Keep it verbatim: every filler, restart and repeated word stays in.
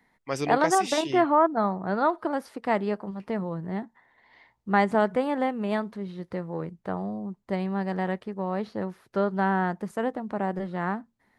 Mas eu nunca Ela não é bem assisti. terror, não. Eu não classificaria como terror, né? Mas ela tem elementos de terror. Então, tem uma galera que gosta. Eu tô na terceira temporada já.